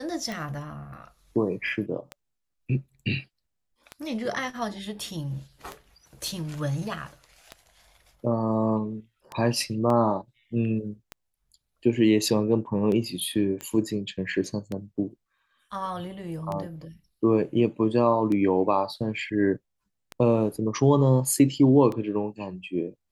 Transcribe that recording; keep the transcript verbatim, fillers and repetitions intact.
真的假的啊？对，是的。那你这个爱好其实挺挺文雅的。嗯，还行吧。嗯，就是也喜欢跟朋友一起去附近城市散散步。哦，旅旅游对不对？对，也不叫旅游吧，算是呃，怎么说呢，city walk 这种感觉。